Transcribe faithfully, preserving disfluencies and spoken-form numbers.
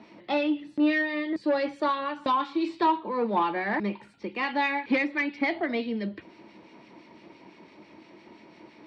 eggs, mirin, soy sauce, dashi stock or water mixed together. Here's my tip for making the